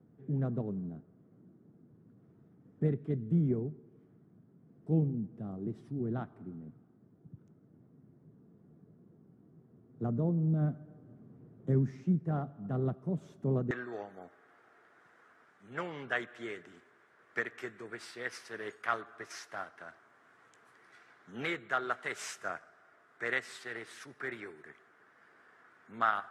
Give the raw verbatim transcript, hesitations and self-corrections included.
una donna, perché Dio conta le sue lacrime. La donna è uscita dalla costola dell'uomo, non dai piedi, perché dovesse essere calpestata, né dalla testa per essere superiore, ma